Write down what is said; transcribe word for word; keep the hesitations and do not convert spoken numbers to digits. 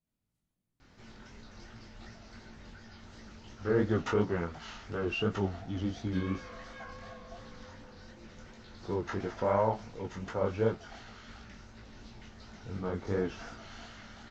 Very good program. Very simple, easy to use. Go create a file, open project. In my case,